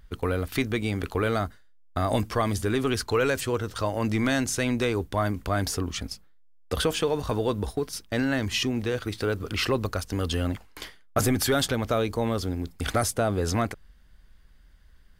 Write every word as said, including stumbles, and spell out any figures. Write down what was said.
וכולל הפידבקים, וכולל ה-on-premise deliveries, כולל האפשרות לתת לך on-demand, same day או prime, prime solutions. תחשוב שרוב החברות בחוץ, אין להם שום דרך לשתלט, לשלוט ב-customer journey. אז זה מצוין שלהם אתר e-commerce, ונכנסת והזמנת.